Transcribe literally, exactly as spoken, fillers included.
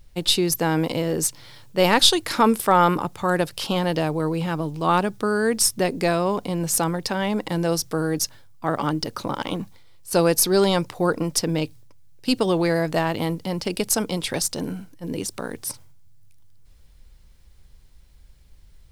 I choose them is they actually come from a part of Canada where we have a lot of birds that go in the summertime, and those birds are on decline. So it's really important to make people aware of that and, and to get some interest in, in these birds.